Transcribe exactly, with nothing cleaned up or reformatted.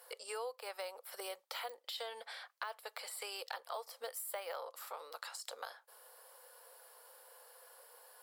that you're giving for the intention, advocacy, and ultimate sale from the customer.